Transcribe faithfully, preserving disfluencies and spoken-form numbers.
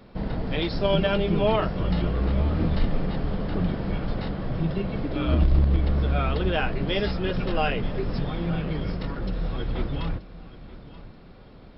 Ain't he slowing down even more? Uh, uh, look at that. He made us miss the light.